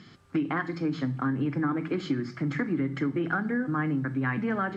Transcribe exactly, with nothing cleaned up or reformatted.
The agitation on economic issues contributed to the undermining of the ideological